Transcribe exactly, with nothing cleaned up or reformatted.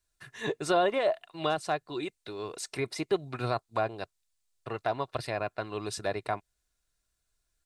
Soalnya masaku itu skripsi itu berat banget, terutama persyaratan lulus dari kampus.